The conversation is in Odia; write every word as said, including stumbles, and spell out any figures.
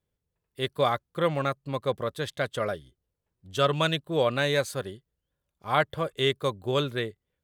ଏକ ଆକ୍ରମଣାତ୍ମକ ପ୍ରଚେଷ୍ଟା ଚଳାଇ, ଜର୍ମାନୀକୁ ଅନାୟାସରେ ଆଠ ଏକ ଗୋଲ୍‌ରେ